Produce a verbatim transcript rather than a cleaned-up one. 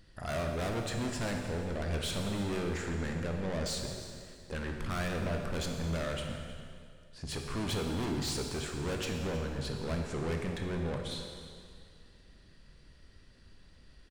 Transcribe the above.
I am rather to be thankful that I have so many years remained unmolested than repine at my present embarrassment, since it proves at least that this wretched woman is at length awakened to remorse.